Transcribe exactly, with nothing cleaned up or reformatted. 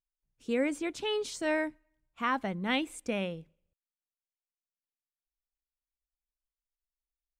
Here is your change, sir. Have a nice day.